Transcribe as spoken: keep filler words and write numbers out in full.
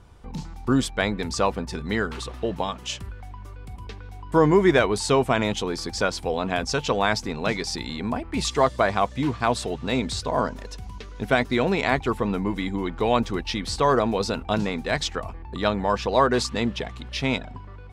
Bruce banged himself into the mirrors a whole bunch. For a movie that was so financially successful and had such a lasting legacy, you might be struck by how few household names star in it. In fact, the only actor from the movie who would go on to achieve stardom was an unnamed extra, a young martial artist named Jackie Chan.